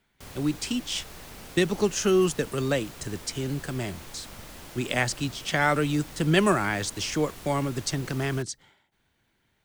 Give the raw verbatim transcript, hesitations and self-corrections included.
and we teach biblical truths that relate to the Ten Commandments. We ask each child or youth to memorize the short form of the Ten Commandments